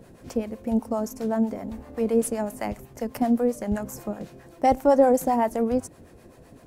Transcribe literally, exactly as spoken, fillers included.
It been close to London, with easy access to Cambridge and Oxford. Bedford also has a rich